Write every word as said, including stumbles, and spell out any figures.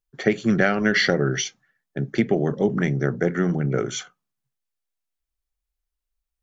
taking down their shutters, and people were opening their bedroom windows.